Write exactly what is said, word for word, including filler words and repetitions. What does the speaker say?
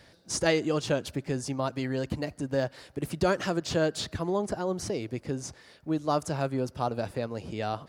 stay at your church because you might be really connected there. But if you don't have a church, come along to L M C because we'd love to have you as part of our family here.